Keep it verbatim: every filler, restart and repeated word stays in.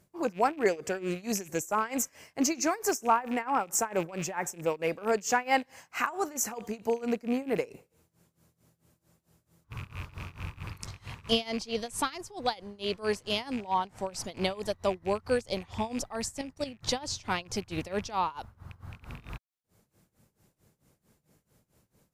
with one realtor who uses the signs, and she joins us live now outside of one Jacksonville neighborhood. Cheyenne, how will this help people in the community? Angie, the signs will let neighbors and law enforcement know that the workers in homes are simply just trying to do their job.